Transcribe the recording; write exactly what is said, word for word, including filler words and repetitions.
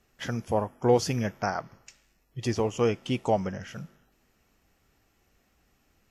for closing a tab, which is also a key combination.